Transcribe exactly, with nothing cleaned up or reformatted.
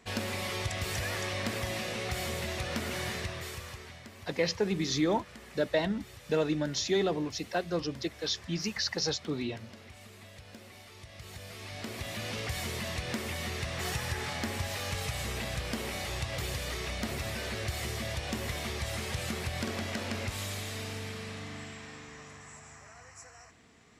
Aquesta divisió depèn de la dimensió i la velocitat dels objectes físics que s'estudien.